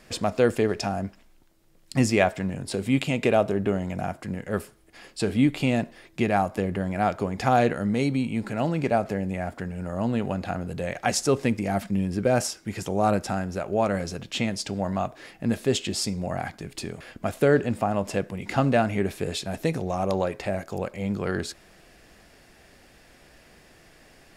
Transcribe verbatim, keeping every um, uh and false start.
My third favorite time is the afternoon. So if you can't get out there during an afternoon, or so if you can't get out there during an outgoing tide, or maybe you can only get out there in the afternoon or only at one time of the day, I still think the afternoon is the best, because a lot of times that water has had a chance to warm up and the fish just seem more active too. My third and final tip when you come down here to fish, and I think a lot of light tackle anglers